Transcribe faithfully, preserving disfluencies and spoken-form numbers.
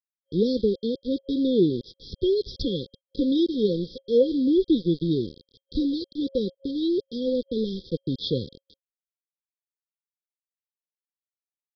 Level up with the news, sports talk, comedians, or movie reviews. Connect with our three-hour philosophy show.